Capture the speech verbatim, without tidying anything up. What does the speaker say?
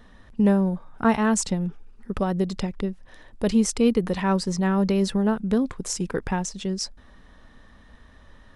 "No, I asked him," replied the detective, "but he stated that houses nowadays were not built with secret passages."